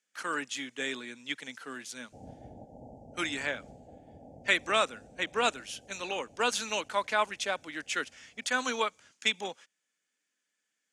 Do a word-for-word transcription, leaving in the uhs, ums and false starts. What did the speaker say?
encourage you daily, and you can encourage them. Who do you have? Hey, brother. Hey, brothers in the Lord. Brothers in the Lord. Call Calvary Chapel your church. You tell me what people